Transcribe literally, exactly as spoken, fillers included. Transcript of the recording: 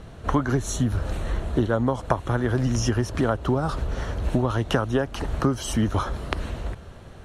progressive et la mort par paralysie respiratoire ou arrêt cardiaque peuvent suivre.